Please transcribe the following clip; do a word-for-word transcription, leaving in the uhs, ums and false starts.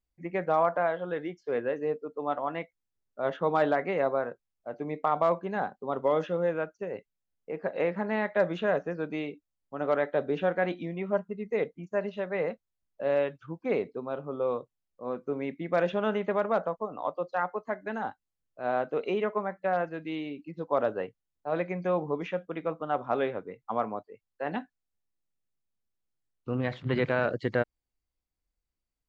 দিকে যাওয়াটা আসলে রিস্ক হয়ে যায়, যেহেতু তোমার অনেক আহ, সময় লাগে, আবার আহ, তুমি পাবাও কিনা, তোমার বয়সও হয়ে যাচ্ছে। এখা- এখানে একটা বিষয় আছে, যদি মনে করো একটা বেসরকারি ইউনিভার্সিটিতে টিচার হিসেবে আহ, ঢুকে তোমার হলো ও, তুমি প্রিপারেশনও নিতে পারবা, তখন অত চাপও থাকবে না। আহ, তো এইরকম একটা যদি কিছু করা যায়, তাহলে কিন্তু ভবিষ্যৎ পরিকল্পনা ভালোই হবে আমার মতে, তাই না? তুমি আসলে যেটা যেটা